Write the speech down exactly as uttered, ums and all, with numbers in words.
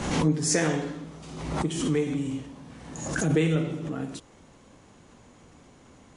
on the sound which may be available, right?